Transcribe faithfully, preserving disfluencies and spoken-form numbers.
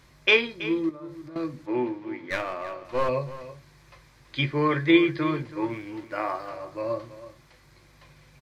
Egulannak bújjába, kifordított bundába.